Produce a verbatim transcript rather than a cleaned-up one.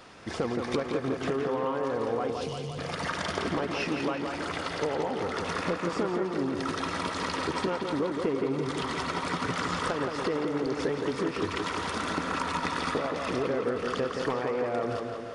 some reflective material on it and the light might shoot light all over. But for some reason, it's not rotating, it's kind of staying in the same position. Well, whatever, that's my... Um,